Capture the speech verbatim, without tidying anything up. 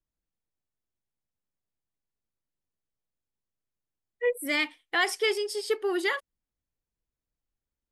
Pois é, eu acho que a gente, tipo, já